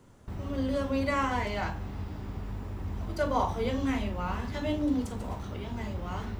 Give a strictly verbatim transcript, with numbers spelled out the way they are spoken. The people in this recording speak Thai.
มันเลือกไม่ได้อ่ะกูจะบอกเขายังไงวะถ้าไม่มึงจะบอกเขายังไงวะ